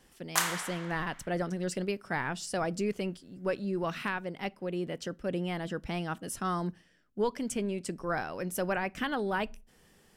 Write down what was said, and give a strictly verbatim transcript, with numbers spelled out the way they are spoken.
we're seeing that, but I don't think there's going to be a crash. So I do think what you will have in equity that you're putting in as you're paying off this home will continue to grow. And so what I kind of like